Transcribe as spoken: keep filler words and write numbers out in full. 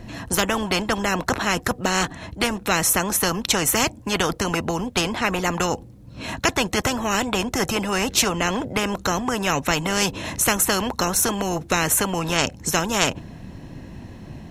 Gió đông đến đông nam cấp hai, cấp ba, đêm và sáng sớm trời rét, nhiệt độ từ mười bốn đến hai mươi lăm độ. Các tỉnh từ Thanh Hóa đến Thừa Thiên Huế chiều nắng, đêm có mưa nhỏ vài nơi, sáng sớm có sương mù và sương mù nhẹ, gió nhẹ.